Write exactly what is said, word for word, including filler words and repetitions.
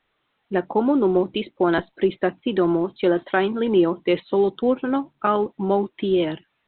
La komunumo disponas pri stacidomo ĉe la trajnlinio de Soloturno al Moutier.